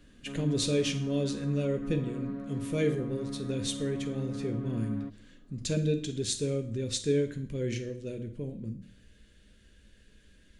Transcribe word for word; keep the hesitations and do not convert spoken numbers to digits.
Each conversation was, in their opinion, unfavourable to their spirituality of mind, and tended to disturb the austere composure of their deportment.